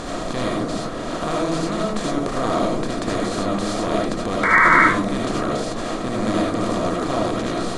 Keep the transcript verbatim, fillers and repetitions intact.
James, I was not too proud to take another flight, but being interested in many of our colonies,